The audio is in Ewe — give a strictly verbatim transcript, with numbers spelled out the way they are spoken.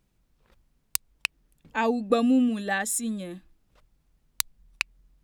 Awu gbemumu le asinye.